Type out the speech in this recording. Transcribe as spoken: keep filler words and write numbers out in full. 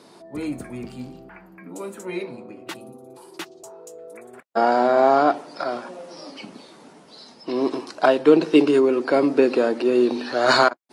Wait, Wiki. You want to ready, Wiki? Ah, uh, uh. Mm-mm. I don't think he will come back again.